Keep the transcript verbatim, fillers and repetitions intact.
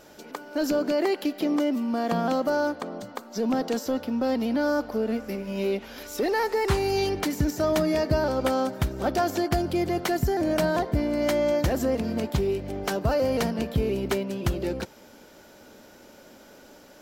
Na zo gare ki kin min maraba, zuma ta sokin bani na kurɓe. Suna ganin ki sun sauya gaba, mata su ganki duka sun raɗe. Nazari nake a baya ya nake da ni da